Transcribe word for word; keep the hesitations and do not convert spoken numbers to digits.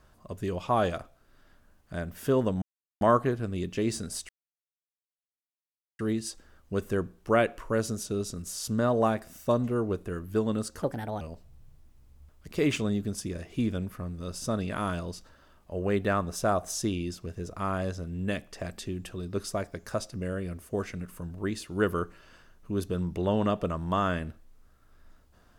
of the Ohio and fill the market and the adjacent streets with their bright presences and smell like thunder with their villainous coconut oil. Occasionally you can see a heathen from the sunny isles away down the South Seas with his eyes and neck tattooed till he looks like the customary unfortunate from Reese River who has been blown up in a mine.